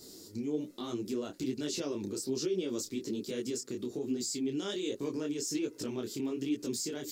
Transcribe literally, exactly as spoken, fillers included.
Днем ангела. Перед началом богослужения воспитанники Одесской духовной семинарии во главе с ректором архимандритом Серафимом